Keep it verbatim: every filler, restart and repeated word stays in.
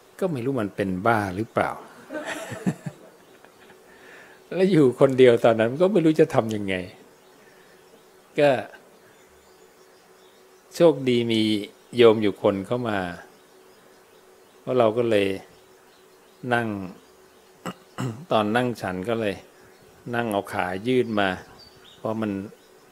ก็ไม่รู้มันเป็นบ้าหรือเปล่า แล้วอยู่คนเดียวตอนนั้นก็ไม่รู้จะทำยังไงก็โชคดีมีโยมอยู่คนเข้ามาเพราะเราก็เลยนั่ง ตอนนั่งฉันก็เลยนั่งเอาขายืดมาเพราะมัน